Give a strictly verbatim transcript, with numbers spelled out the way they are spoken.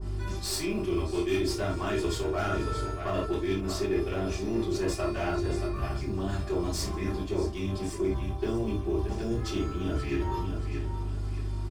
Sinto não poder estar mais ao seu lado para podermos celebrar juntos esta data que marca o nascimento de alguém que foi tão importante em minha vida. Minha vida.